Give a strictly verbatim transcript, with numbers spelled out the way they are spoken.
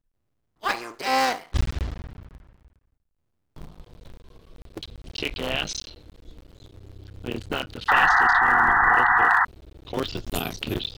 Are you dead? Kick ass. I mean, it's not the fastest one in the world, but of course it's not. There's